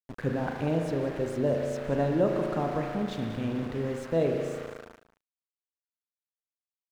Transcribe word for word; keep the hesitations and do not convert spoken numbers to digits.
could not answer with his lips, but a look of comprehension came into his face.